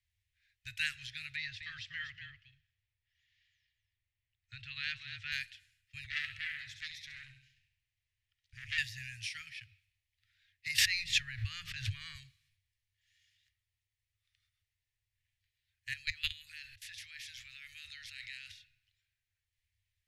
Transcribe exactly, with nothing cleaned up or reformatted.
that that was going to be his first miracle. Until after the fact, when God apparently speaks to him and gives him instruction. He seems to rebuff his mom. And we've all had situations with our mothers, I guess,